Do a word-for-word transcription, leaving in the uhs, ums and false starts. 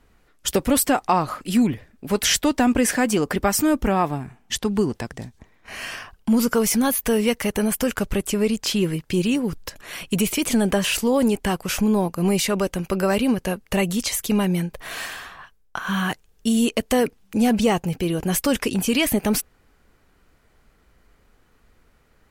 Что просто ах. Юль, вот что там происходило? Крепостное право. Что было тогда? Музыка восемнадцатого века — это настолько противоречивый период, и действительно дошло не так уж много. Мы еще об этом поговорим, это трагический момент. И это необъятный период, настолько интересный, там